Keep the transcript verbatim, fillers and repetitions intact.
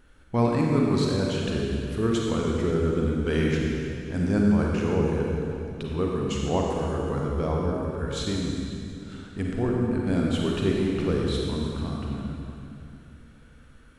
While England was agitated first by the dread of an invasion, and then by joy at deliverance wrought for her by the valor of her seamen, important events were taking place on the continent.